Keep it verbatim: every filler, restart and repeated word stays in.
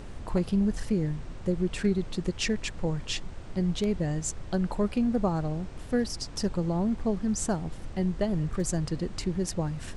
Quaking with fear, they retreated to the church porch, and Jabez, uncorking the bottle, first took a long pull himself and then presented it to his wife.